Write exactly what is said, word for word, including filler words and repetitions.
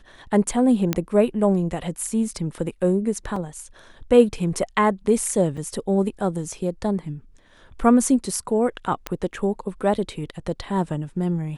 and telling him the great longing that had seized him for the ogre's palace, begged him to add this service to all the others he had done him, promising to score it up with the talk of gratitude at the Tavern of Memory.